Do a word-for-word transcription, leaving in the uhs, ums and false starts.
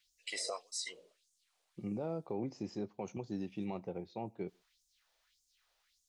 qui sort aussi. D'accord, oui, c'est, c'est- franchement, c'est des films intéressants que